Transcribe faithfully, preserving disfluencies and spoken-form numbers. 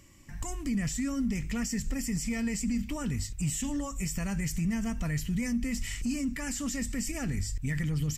Combinación de clases presenciales y virtuales, y solo estará destinada para estudiantes y en casos especiales, ya que los docentes